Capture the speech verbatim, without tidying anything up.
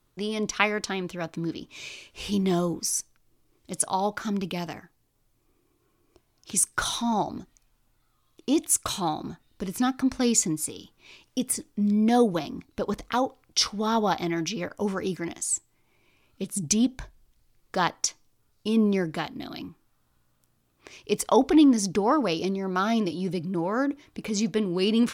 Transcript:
the entire time throughout the movie. He knows. It's all come together. He's calm. It's calm, but it's not complacency. It's knowing, but without chihuahua energy or overeagerness. It's deep gut, in your gut knowing. It's opening this doorway in your mind that you've ignored because you've been waiting